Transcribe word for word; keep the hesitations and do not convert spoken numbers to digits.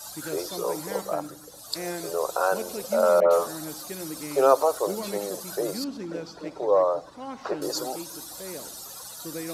because something happened. And you know, and, much like you want to make sure everyone has skin in the game, you know, we want to make sure people face, using this take the right precautions in case it fails, so they don't